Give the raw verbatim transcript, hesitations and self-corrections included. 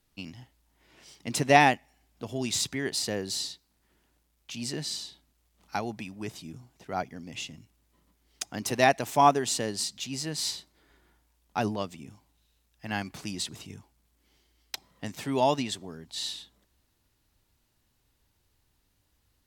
And to that, the Holy Spirit says, Jesus, I will be with you throughout your mission. And to that, the Father says, Jesus, I love you, and I'm pleased with you. And through all these words,